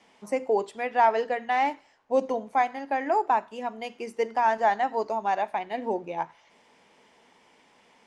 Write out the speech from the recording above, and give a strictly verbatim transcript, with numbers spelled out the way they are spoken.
से कोच में ट्रैवल करना है वो तुम फाइनल कर लो, बाकी हमने किस दिन कहाँ जाना है वो तो हमारा फाइनल हो गया।